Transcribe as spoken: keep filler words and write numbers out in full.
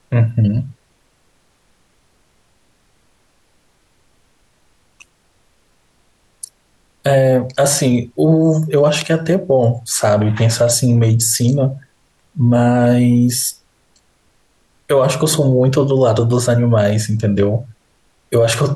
Uhum. É, assim, o, eu acho que é até bom, sabe, pensar assim em medicina, mas eu acho que eu sou muito do lado dos animais, entendeu? Eu acho que eu